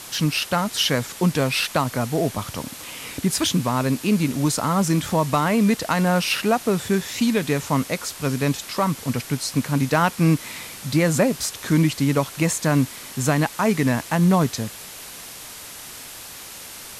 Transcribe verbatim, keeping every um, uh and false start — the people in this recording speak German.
Staatschef unter starker Beobachtung. Die Zwischenwahlen in den U S A sind vorbei mit einer Schlappe für viele der von Ex-Präsident Trump unterstützten Kandidaten. Der selbst kündigte jedoch gestern seine eigene erneute